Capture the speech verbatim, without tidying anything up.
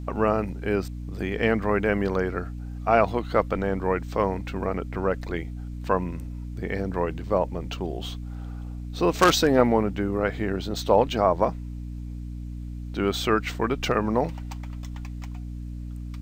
run is the Android emulator. I'll hook up an Android phone to run it directly from the Android development tools. So the first thing I'm going to do right here is install Java. Do a search for the terminal.